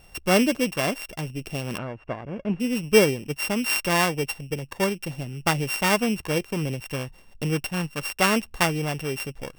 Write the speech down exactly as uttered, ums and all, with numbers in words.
Splendidly dressed, as became an earl's daughter, and he was brilliant with some star which had been accorded to him by his sovereign's grateful minister in return for staunch parliamentary support.